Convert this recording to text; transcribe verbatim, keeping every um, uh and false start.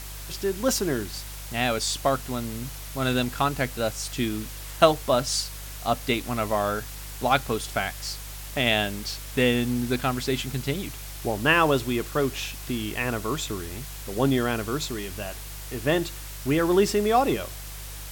interested listeners. Yeah, it was sparked when one of them contacted us to help us update one of our blog post facts. And then the conversation continued. Well, now as we approach the anniversary, the one-year anniversary of that event, we are releasing the audio.